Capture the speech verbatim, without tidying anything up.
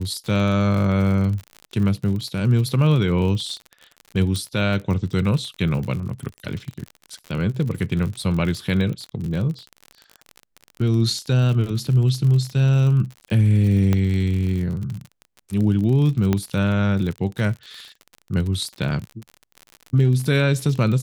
gusta... ¿Qué más me gusta? Me gusta Mago de Oz. Me gusta Cuarteto de Nos, que no, bueno, no creo que califique exactamente porque tiene, son varios géneros combinados. Me gusta, me gusta, me gusta, me gusta. Eh, Will Wood, me gusta Lepoca, me gusta. Me gusta estas bandas